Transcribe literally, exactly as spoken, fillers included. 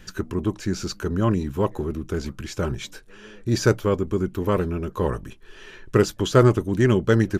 продукция с камиони и влакове до тези пристанища и след това да бъде товарена на кораби. През последната година обемите